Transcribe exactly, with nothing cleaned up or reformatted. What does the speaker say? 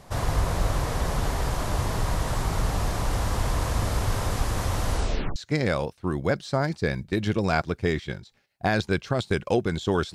Scale through websites and digital applications. As the trusted open source